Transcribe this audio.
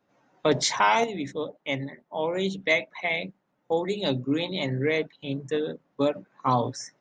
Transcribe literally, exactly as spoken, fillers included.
A child with a, an orange backpack holding a green and red painted birdhouse.